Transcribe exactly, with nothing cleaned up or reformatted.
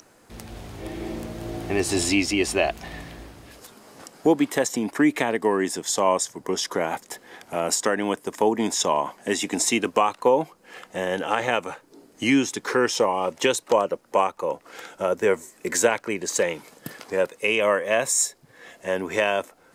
And it's as easy as that. We'll be testing three categories of saws for bushcraft, uh, starting with the folding saw. As you can see, the Bahco, and I have used the Kershaw. I've just bought a Bahco. Uh, they're exactly the same. We have A R S and we have